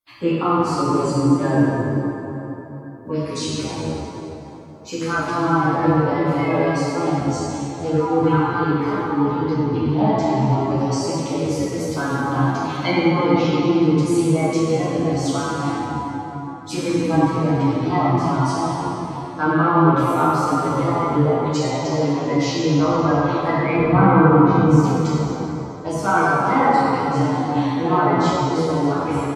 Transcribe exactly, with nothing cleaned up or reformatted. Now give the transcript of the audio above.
The answer is no. Where could she go? She can't hide over their nefarious friends. They were all happily coupled who didn't even dare turn up with her suitcase at this time of night, and in order she needed to see their togetherness right now. She didn't want to go to her parents' house now. Her mom would fuss at the dead lecture, telling her that she and Oliver had made one religion stick to her. As far as her parents were concerned, Lara chose their life.